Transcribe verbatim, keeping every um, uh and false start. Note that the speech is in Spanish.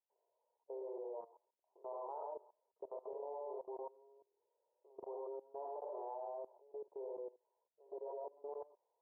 eh, normal, que no tiene ningún, ninguna enfermedad de que de la niños